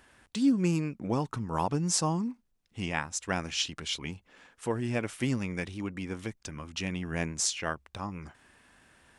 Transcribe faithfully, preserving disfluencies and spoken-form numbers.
"Do you mean Welcome Robin's song?" he asked rather sheepishly, for he had a feeling that he would be the victim of Jenny Wren's sharp tongue.